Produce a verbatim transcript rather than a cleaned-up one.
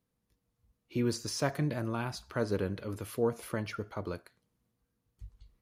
He was the second and last president of the Fourth French Republic.